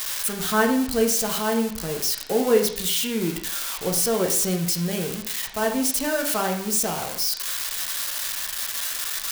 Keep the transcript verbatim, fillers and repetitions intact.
From hiding place to hiding place, always pursued, or so it seemed to me, by these terrifying missiles.